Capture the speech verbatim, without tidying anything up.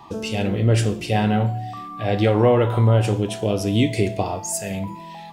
the piano, image of the piano. Uh, the Aurora commercial, which was a U K pub, saying,